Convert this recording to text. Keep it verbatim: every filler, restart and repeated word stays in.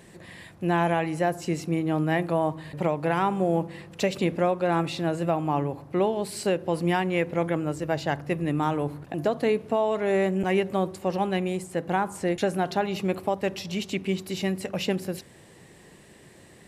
na realizację zmienionego programu. Wcześniej program się nazywał Maluch Plus, po zmianie program nazywa się Aktywny Maluch. Do tej pory na jedno tworzone miejsce pracy przeznaczaliśmy kwotę trzydzieści pięć tysięcy osiemset.